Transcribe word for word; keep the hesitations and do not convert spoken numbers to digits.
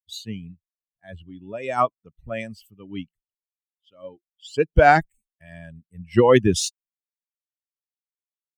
scene as we lay out the plans for the week. So sit back and enjoy this